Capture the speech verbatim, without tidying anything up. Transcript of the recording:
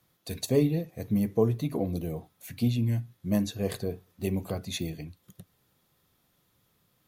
Ten tweede het meer politieke onderdeel: verkiezingen, mensenrechten, democratisering.